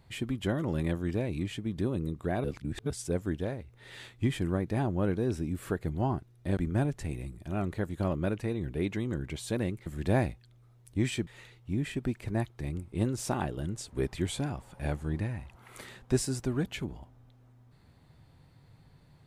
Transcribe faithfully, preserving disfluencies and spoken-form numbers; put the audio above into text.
You should be journaling every day. You should be doing gratitude every day. You should write down what it is that you frickin' want and be meditating. And I don't care if you call it meditating or daydreaming or just sitting every day. You should, you should be connecting in silence with yourself every day. This is the ritual.